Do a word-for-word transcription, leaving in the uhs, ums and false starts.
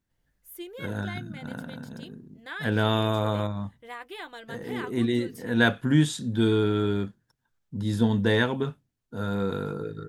Senior Client Management Team না Elle এসে পেছনে a, রাগে আমার মাথায় আগুন elle est, জ্বলছিল। elle a plus de, disons, d'herbe. euh,